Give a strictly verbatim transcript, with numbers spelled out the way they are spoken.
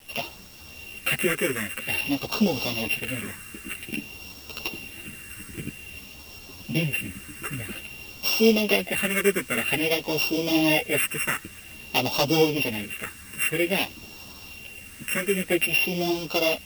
かき分けるじゃないですか。なんか雲みたいなのがつけてるんで。でですね、数万回羽が出てったら、羽がこう数万を押してさ、あの波動を生むじゃないですか。それが、基本的にこう数万から